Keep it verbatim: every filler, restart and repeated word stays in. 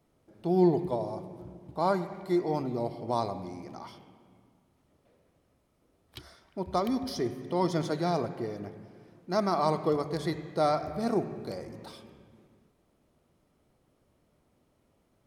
Tulkaa, kaikki on jo valmiina. Mutta yksi toisensa jälkeen nämä alkoivat esittää verukkeita.